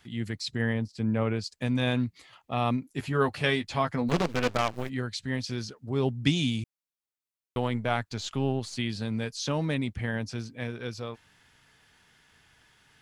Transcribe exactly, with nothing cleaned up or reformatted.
you've experienced and noticed. And then um, if you're okay talking a little bit about what your experiences will be going back to school season, that so many parents as, as a